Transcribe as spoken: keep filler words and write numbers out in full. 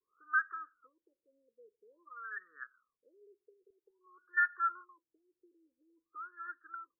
Uma consulta com o doutor. Ele sempre tem outro na coluna quente e viu sonhos